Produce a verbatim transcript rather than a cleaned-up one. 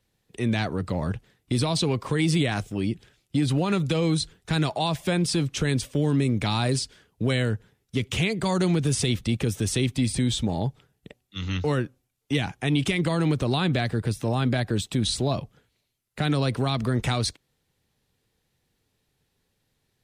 in that regard. He's also a crazy athlete. He is one of those kind of offensive transforming guys where you can't guard him with a safety because the safety's too small. Mm-hmm. Or, yeah, and you can't guard him with the linebacker because the linebacker's too slow. Kind of like Rob Gronkowski.